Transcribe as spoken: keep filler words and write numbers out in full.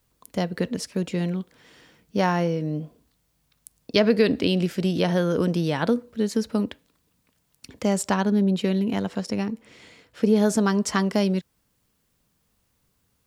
da jeg begyndte at skrive journal. Jeg, øh, jeg begyndte egentlig, fordi jeg havde ondt i hjertet på det tidspunkt, da jeg startede med min journaling allerførste gang. Fordi jeg havde så mange tanker i mit